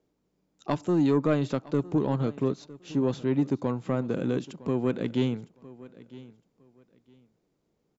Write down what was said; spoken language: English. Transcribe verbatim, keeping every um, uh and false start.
After the yoga instructor put on her clothes, she was ready to confront the alleged pervert again.